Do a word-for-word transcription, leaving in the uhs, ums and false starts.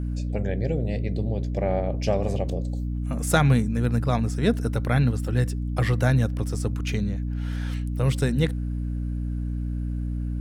программирования и думают про Java-разработку. Самый, наверное, главный совет — это правильно выставлять ожидания от процесса обучения. Потому что некоторые